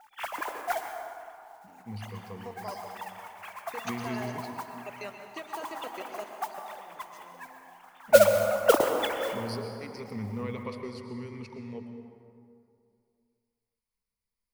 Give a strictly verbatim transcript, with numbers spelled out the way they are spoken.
Mas falta uma coisa. Temos que estar atentos. Temos que estar sempre atentos. Mas, exatamente, não olhar para as coisas com medo, mas como uma